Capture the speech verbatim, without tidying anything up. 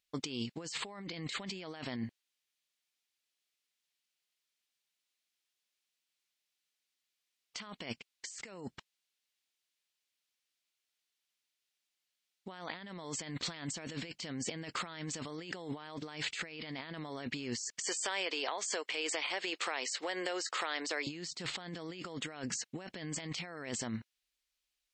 D was formed in twenty eleven. Topic: Scope. While animals and plants are the victims in the crimes of illegal wildlife trade and animal abuse, society also pays a heavy price when those crimes are used to fund illegal drugs, weapons and terrorism.